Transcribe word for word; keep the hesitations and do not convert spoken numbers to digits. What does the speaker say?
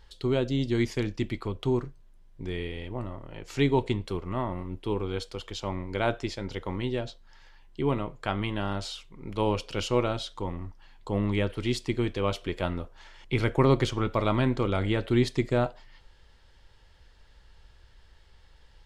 Estuve allí, yo hice el típico tour de, bueno, free walking tour, ¿no? Un tour de estos que son gratis, entre comillas. Y bueno, caminas dos, tres horas con, con un guía turístico y te va explicando. Y recuerdo que sobre el Parlamento, la guía turística